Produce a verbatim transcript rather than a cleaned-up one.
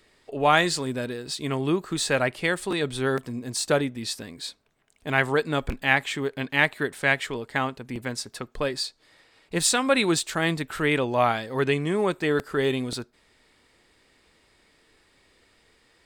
wisely that is. You know, Luke, who said, I carefully observed and, and studied these things, and I've written up an, actu- an accurate factual account of the events that took place. If somebody was trying to create a lie, or they knew what they were creating was a